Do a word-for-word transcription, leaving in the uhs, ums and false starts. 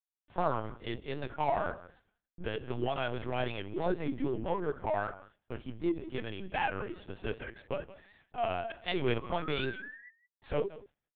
firm in, in the car. The, the one I was riding in was a dual motor car, but he didn't give any battery specifics. But uh, anyway, the point being, so